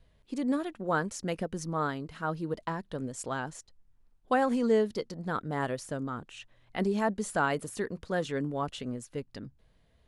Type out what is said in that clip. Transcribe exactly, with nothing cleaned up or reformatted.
He did not at once make up his mind how he would act on this last. While he lived, it did not matter so much, and he had besides a certain pleasure in watching his victim.